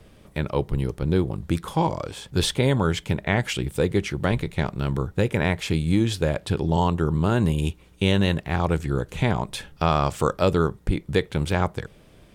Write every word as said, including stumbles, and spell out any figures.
and open you up a new one, because the scammers can actually, if they get your bank account number, they can actually use that to launder money in and out of your account uh, for other pe- victims out there.